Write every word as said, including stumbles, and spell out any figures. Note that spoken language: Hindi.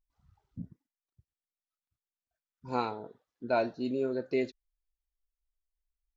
हाँ, दालचीनी हो गया, तेज।